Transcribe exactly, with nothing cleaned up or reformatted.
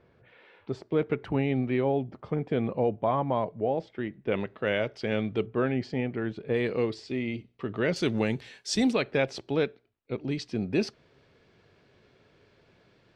The split between the old Clinton-Obama Wall Street Democrats and the Bernie Sanders A O C progressive wing seems like that split, at least in this